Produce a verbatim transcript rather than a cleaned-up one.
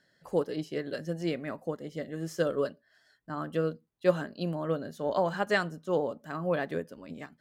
扩的一些人，甚至也没有扩的一些人，就是社论，然后就就很阴谋论的说，哦，他这样子做台湾未来就会怎么样。